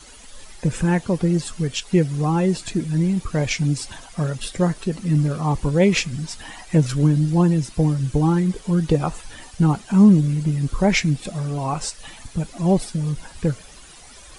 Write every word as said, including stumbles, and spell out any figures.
The faculties which give rise to any impressions are obstructed in their operations, as when one is born blind or deaf, not only the impressions are lost, but also their